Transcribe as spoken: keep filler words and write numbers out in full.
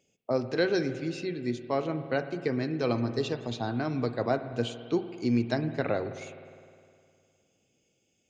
Els tres edificis disposen pràcticament de la mateixa façana amb acabat d'estuc imitant carreus.